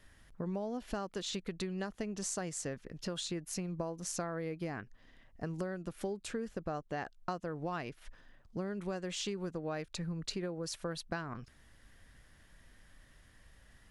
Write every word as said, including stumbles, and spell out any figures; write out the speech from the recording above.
Romola felt that she could do nothing decisive until she had seen Baldassare again, and learned the full truth about that other wife, learned whether she were the wife to whom Tito was first bound.